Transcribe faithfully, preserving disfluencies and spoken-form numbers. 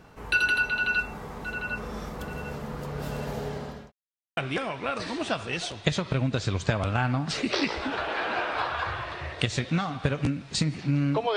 Claro, ¿cómo se hace eso? Eso pregúntaselo usted a Valdano. Sí. Que se... No, pero... Sin... ¿Cómo